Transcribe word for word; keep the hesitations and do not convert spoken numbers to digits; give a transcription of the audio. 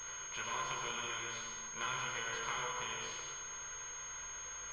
Javonte Williams, Najee Harris, Kyle Pitts,